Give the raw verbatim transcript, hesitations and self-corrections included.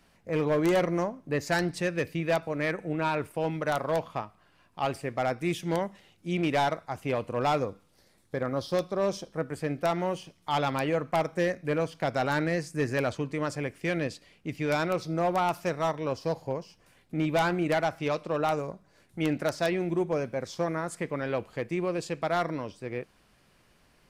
el gobierno de Sánchez decida poner una alfombra roja al separatismo y mirar hacia otro lado. Pero nosotros representamos a la mayor parte de los catalanes desde las últimas elecciones y Ciudadanos no va a cerrar los ojos ni va a mirar hacia otro lado mientras hay un grupo de personas que con el objetivo de separarnos de